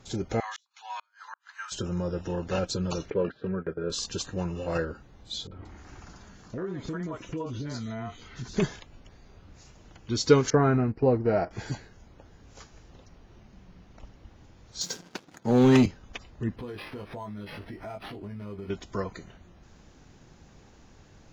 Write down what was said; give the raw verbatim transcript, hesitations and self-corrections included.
to the power supply or it goes to the motherboard. That's another plug similar to this, just one wire. So everything pretty much plugs in now. Just don't try and unplug that. Only replace stuff on this if you absolutely know that it's broken.